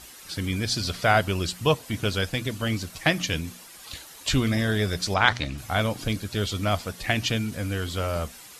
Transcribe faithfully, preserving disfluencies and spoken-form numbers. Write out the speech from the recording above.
I mean, this is a fabulous book because I think it brings attention to an area that's lacking. I don't think that there's enough attention and there's a